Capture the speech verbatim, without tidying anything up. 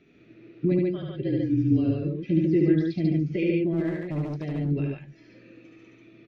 When confidence is low, consumers tend to save more and spend less.